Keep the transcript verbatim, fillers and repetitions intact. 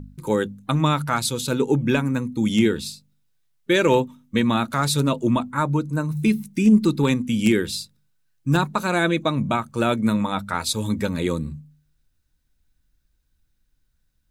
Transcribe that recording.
court ang mga kaso sa loob lang ng two years. Pero may mga kaso na umaabot ng fifteen to twenty years. Napakarami pang backlog ng mga kaso hanggang ngayon.